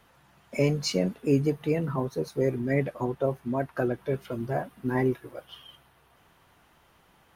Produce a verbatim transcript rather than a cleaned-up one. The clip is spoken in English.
Ancient Egyptian houses were made out of mud collected from the Nile River.